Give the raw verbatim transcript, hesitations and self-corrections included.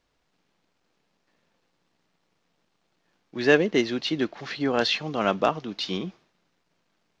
Vous avez des outils de configuration dans la barre d'outils.